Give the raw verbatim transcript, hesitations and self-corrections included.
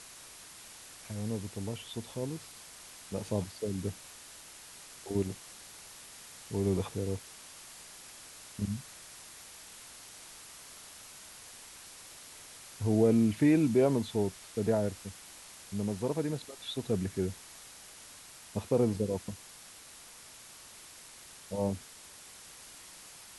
حيوان ما بيطلعش صوت خالص؟ لا صعب السؤال ده. قوله. قوله الاختيارات. مم. هو الفيل بيعمل صوت فدي عارفة، انما الزرافة دي ما سمعتش صوتها قبل كده. اختار الزرافة. اه.